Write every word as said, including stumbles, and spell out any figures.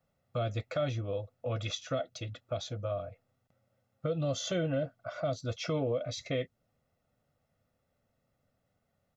by the casual or distracted passerby. But no sooner has the chore escaped